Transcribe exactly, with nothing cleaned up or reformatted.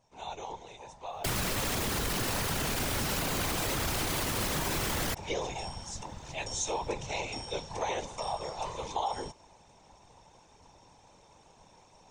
Not only his body. Millions, and so became the grandfather of the modern